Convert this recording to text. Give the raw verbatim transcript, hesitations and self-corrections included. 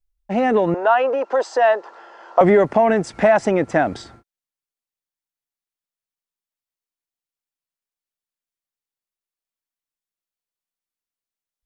handle ninety percent of your opponent's passing attempts.